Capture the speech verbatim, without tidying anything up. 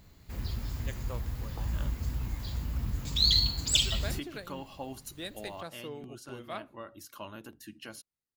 Jak to wpłynie? Znaczy, powiem ci, że im więcej czasu upływa,